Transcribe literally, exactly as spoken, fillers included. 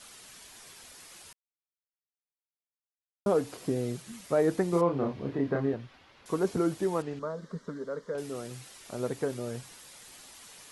Ok, va, yo tengo uno, ok, también. ¿Cuál es el último animal que subió al arca de Noé? Al arca de Noé.